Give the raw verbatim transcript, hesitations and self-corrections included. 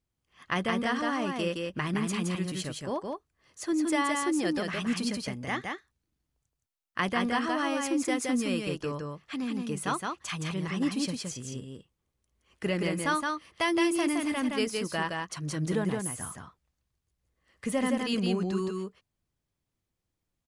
아담과 하와에게 많은 자녀를 주셨고 손자, 손녀도 많이 주셨단다. 아담과 하와의 손자, 손녀에게도 하나님께서 자녀를 많이 주셨지. 그러면서 땅에 사는 사람들의 수가 점점 늘어났어. 그 사람들이 모두